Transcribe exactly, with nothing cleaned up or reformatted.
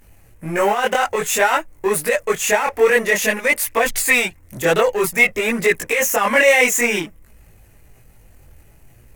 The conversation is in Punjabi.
ਨੋਆ ਦਾ ਉਤਸ਼ਾਹ ਉਸਦੇ ਉਤਸ਼ਾਹਪੂਰਨ ਜਸ਼ਨ ਵਿੱਚ ਸਪਸ਼ਟ ਸੀ ਜਦੋਂ ਉਸਦੀ ਟੀਮ ਜਿੱਤ ਕੇ ਸਾਹਮਣੇ ਆਈ ਸੀ।